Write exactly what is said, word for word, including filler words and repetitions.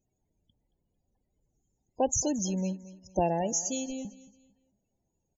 Подсудимый. Вторая серия.